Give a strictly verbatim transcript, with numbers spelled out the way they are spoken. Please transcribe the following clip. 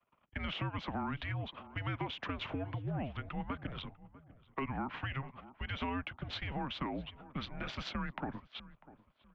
In the service of our ideals, we may thus transform the world into a mechanism. Out of our freedom, we desire to conceive ourselves as necessary products.